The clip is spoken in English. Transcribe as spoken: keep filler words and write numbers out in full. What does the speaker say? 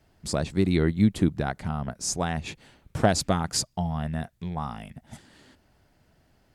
slash video or youtube.com slash pressbox online.